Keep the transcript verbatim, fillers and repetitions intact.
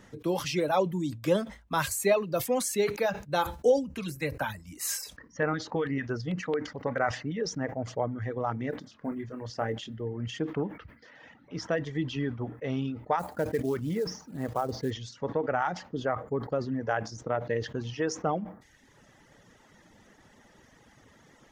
Diretor-geral do I G A M, Marcelo da Fonseca, dá outros detalhes. Serão escolhidas vinte e oito fotografias, né, conforme o regulamento disponível no site do Instituto. Está dividido em quatro categorias, né, para os registros fotográficos, de acordo com as unidades estratégicas de gestão.